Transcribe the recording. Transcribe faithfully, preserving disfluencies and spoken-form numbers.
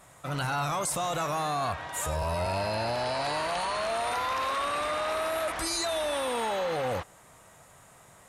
Herausforderer Fabio.